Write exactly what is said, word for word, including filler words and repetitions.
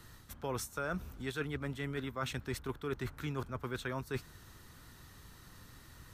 w Polsce, jeżeli nie będziemy mieli właśnie tej struktury tych klinów napowietrzających